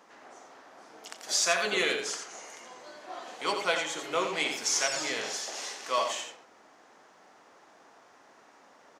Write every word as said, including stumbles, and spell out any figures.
For seven years. Your pleasure to have known me for seven years. Gosh.